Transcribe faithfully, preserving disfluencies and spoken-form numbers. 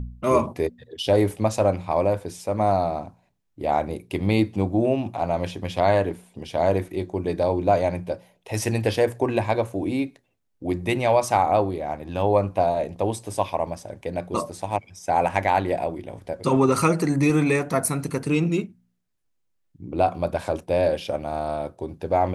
اه. كنت شايف مثلا حواليا في السماء يعني كمية نجوم، انا مش مش عارف مش عارف ايه كل ده، ولا يعني انت تحس ان انت شايف كل حاجة فوقيك، والدنيا واسعة قوي، يعني اللي هو انت انت وسط صحراء مثلا، كأنك وسط طب صحراء بس على حاجة عالية قوي لو طب تبقى. ودخلت الدير اللي هي بتاعت سانت كاترين دي؟ لا ما دخلتهاش، انا كنت بعمل